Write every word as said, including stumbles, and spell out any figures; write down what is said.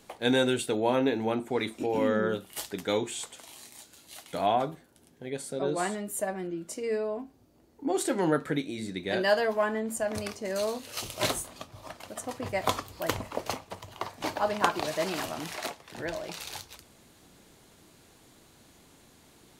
And then there's the one in one forty-four, the ghost dog, I guess that a is. A one in seventy-two. Most of them are pretty easy to get. Another one in seventy-two. Let's, let's hope we get, like, I'll be happy with any of them, really.